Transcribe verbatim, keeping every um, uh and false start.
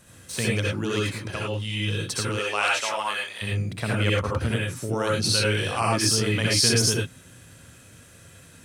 thing that really compelled you to, to really latch on and, and kind of be a proponent for it. So obviously it makes sense that